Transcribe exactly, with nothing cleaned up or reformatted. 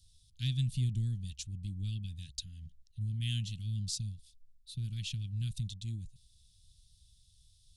Ivan Fyodorovich will be well by that time, and will manage it all himself, so that I shall have nothing to do with it.